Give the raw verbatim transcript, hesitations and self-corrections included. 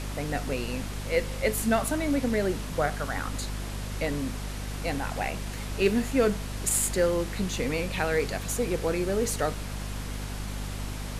thing that we, it, it's not something we can really work around in, in that way. Even if you're still consuming a calorie deficit, your body really struggles